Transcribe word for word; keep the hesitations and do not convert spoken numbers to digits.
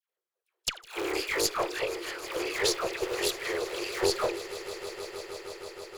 When you hear something, when you hear something in your spirit, when you hear something.